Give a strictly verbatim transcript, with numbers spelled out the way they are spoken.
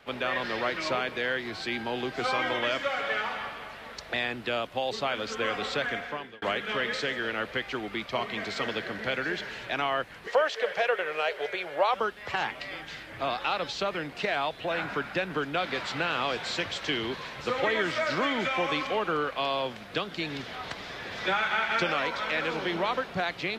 Down on the right side there, you see Mo Lucas on the left, and uh, Paul Silas there, the second from the right. Craig Sager in our picture will be talking to some of the competitors, and our first competitor tonight will be Robert Pack, uh, out of Southern Cal, playing for Denver Nuggets now at six two. The players drew for the order of dunking tonight, and it'll be Robert Pack, James